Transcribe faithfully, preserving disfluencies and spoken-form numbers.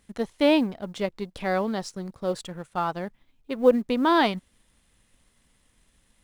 "The thing," objected Carol, nestling close to her father. "It wouldn't be mine."